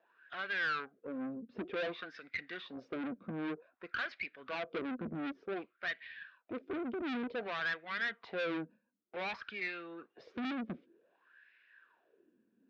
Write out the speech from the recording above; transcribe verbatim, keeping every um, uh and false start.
other um, situations and conditions that occur because people don't get a good night's sleep. But before getting into that, I wanted to ask you some of the